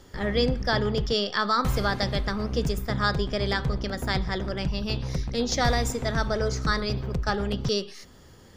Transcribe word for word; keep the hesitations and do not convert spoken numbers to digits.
Rind colony के आवाम से वादा करता हूं कि जिस तरह दीगर इलाकों के मसाइल हल हो रहे हैं, इंशाअल्लाह इसी तरह बलोच खान रिंद कॉलोनी के